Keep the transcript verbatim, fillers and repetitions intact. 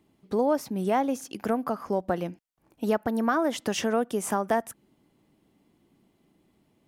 Тепло, смеялись и громко хлопали. Я понимала, что широкие солдатские